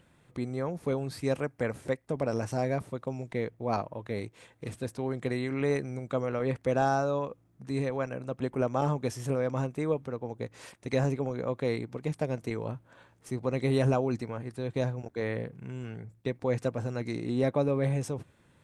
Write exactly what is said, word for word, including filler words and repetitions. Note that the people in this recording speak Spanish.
opinión fue un cierre perfecto para la saga. Fue como que, wow, ok, esto estuvo increíble, nunca me lo había esperado. Dije, bueno, era una película más, aunque sí se lo veía más antigua, pero como que te quedas así como que, ok, ¿por qué es tan antigua? Se supone que ya es la última, y tú te quedas como que, "Mm, ¿qué puede estar pasando aquí?". Y ya cuando ves eso